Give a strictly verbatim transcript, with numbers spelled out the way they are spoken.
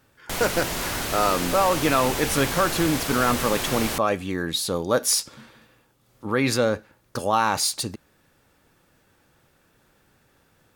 um, well, you know, it's a cartoon that's been around for like twenty-five years, so let's raise a glass to the